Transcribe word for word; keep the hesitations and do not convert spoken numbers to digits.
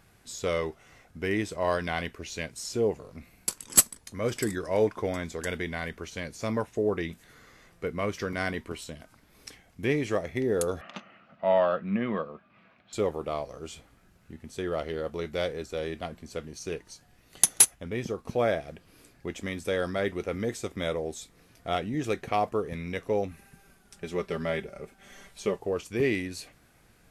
So these are ninety percent silver. Most of your old coins are going to be ninety percent. Some are forty, but most are ninety percent. These right here are newer silver dollars. You can see right here, I believe that is a nineteen seventy-six. And these are clad, which means they are made with a mix of metals. Uh, usually copper and nickel is what they're made of. So of course these